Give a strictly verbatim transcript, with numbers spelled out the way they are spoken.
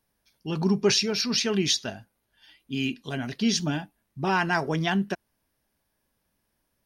l'agrupació socialista, i l'anarquisme va anar guanyant terreny.